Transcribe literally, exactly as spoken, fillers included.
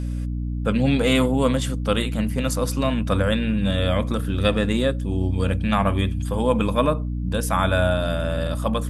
فالمهم ايه، وهو ماشي في الطريق كان في ناس اصلا طالعين آه، عطلة في الغابة ديت وراكنين عربيتهم، فهو بالغلط داس على، خبط